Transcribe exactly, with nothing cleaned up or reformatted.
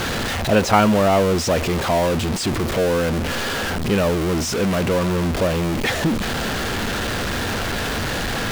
at a time where I was like in college and super poor and, you know, was in my dorm room playing